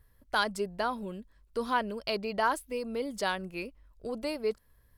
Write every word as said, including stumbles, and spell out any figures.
ਤਾਂ ਜਿੱਦਾਂ ਹੁਣ ਤੁਹਾਨੂੰ ਐਡੀਡਾਸ ਦੇ ਮਿਲ ਜਾਣਗੇ ਉਹਦੇ ਵਿੱਚ